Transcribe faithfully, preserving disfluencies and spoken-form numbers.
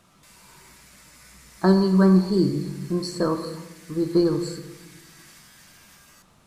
Only when He Himself reveals